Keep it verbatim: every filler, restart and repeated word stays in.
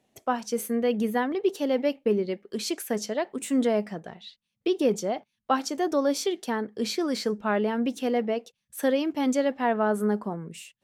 Bahçesinde gizemli bir kelebek belirip ışık saçarak uçuncaya kadar. Bir gece bahçede dolaşırken ışıl ışıl parlayan bir kelebek sarayın pencere pervazına konmuş.